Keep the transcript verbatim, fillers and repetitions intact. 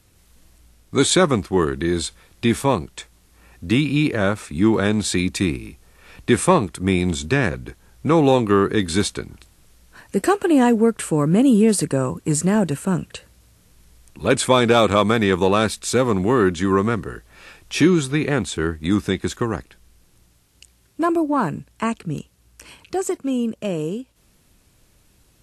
The seventh word is defunct. D E F U N C T. Defunct means dead, no longer existent. The company I worked for many years ago is now defunct. Let's find out how many of the last seven words you remember. Choose the answer you think is correct. Number one, Acme. Does it mean A,